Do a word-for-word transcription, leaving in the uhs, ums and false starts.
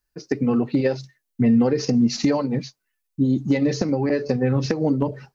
tecnologías, menores emisiones, y, y en ese me voy a detener un segundo,